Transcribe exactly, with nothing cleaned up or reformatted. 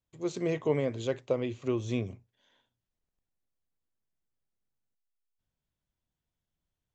O que você me recomenda, já que tá meio friozinho?